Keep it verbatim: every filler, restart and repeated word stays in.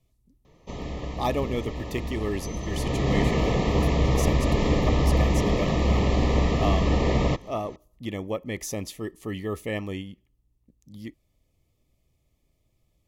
I don't know the particulars of your situation. I don't know if it makes sense to do couples counseling. I don't know, um, uh, you know, what makes sense for, for your family. You,